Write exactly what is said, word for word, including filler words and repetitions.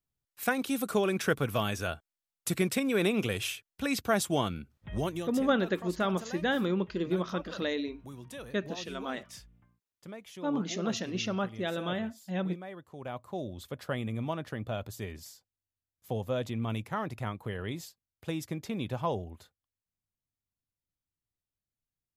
Thank you for calling TripAdvisor. To continue in English, please press one. כמובן, את הקבוצה המפסידה הם היו מקריבים אחר כך לאלים. קטע של המאיה. פעם הראשונה שאני שמעתי על המאיה היה... We may record our calls for training and monitoring purposes. For Virgin Money current account queries, please continue to hold.